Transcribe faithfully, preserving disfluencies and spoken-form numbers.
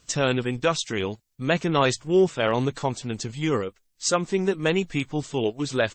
turn of industrial, mechanized warfare on the continent of Europe, something that many people thought was left